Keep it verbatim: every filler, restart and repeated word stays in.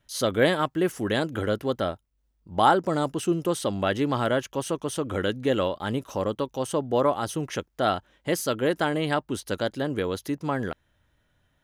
सगळें आपले फुड्यांत घडत वता. बालपणापसून तो संभाजी महाराज कसो कसो घडत गेलो आनी खरो तो कसो बरो आसूंक शकता हें सगळें ताणें ह्या पुस्तकांतल्यान वेवस्थीत मांडलां.